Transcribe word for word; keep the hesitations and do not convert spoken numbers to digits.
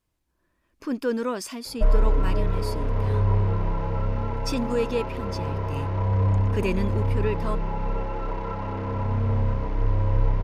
푼돈으로 살 수 있도록 마련할 수 있다. 친구에게 편지할 때 그대는 우표를 더